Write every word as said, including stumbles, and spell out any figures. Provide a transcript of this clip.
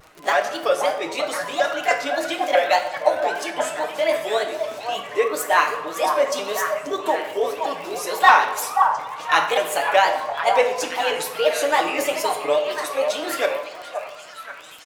de fazer pedidos via aplicativos de entrega ou pedidos por telefone e degustar os espetinhos no conforto dos seus lares. A grande sacada é permitir que eles personalizem seus próprios espetinhos.